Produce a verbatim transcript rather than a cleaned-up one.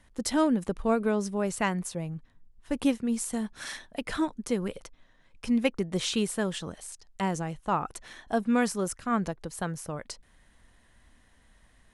the tone of the poor girl's voice answering, "Forgive me, sir, I can't do it," convicted the she-socialist, as I thought, of merciless conduct of some sort.